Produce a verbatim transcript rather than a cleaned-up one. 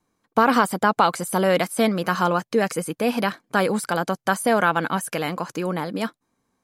Parhaassa tapauksessa löydät sen, mitä haluat työksesi tehdä, tai uskallat ottaa seuraavan askeleen kohti unelmia.